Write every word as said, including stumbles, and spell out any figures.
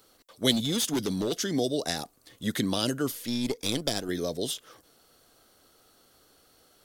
When used with the Moultrie mobile app, you can monitor feed and battery levels,